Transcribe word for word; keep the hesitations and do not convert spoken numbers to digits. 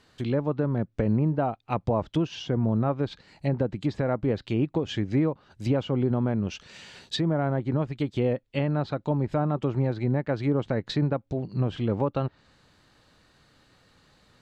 Συλλεύονται με πενήντα από αυτούς σε μονάδες εντατικής θεραπείας και είκοσι δύο διασωληνωμένους. Σήμερα ανακοινώθηκε και ένας ακόμη θάνατος μιας γυναίκας γύρω στα εξήντα που νοσηλευόταν